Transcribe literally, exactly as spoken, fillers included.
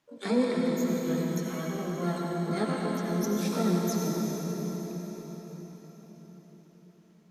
Einige dieser freien Tage waren mehrere tausend Stellen zu